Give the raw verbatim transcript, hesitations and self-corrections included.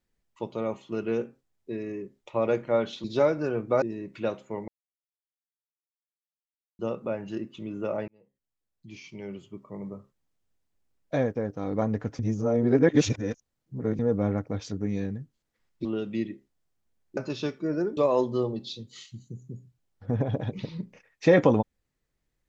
fotoğrafları e, para karşılığı. Rica ederim. Ben e, platforma da bence ikimiz de aynı düşünüyoruz bu konuda. Evet evet abi ben de katılıyorum. Hizaya de geçti. Böyle berraklaştırdın yani. Bir ben teşekkür ederim aldığım için. Şey yapalım.